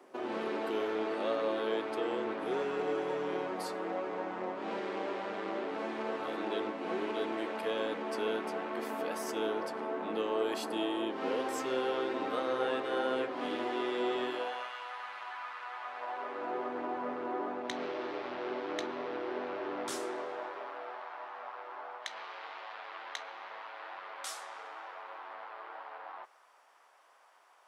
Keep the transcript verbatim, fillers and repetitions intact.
Gefesselt durch die Wurzeln meiner Gier.